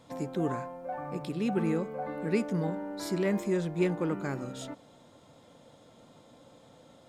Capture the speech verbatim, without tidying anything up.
Tesitura, equilibrio, ritmo, silencios bien colocados.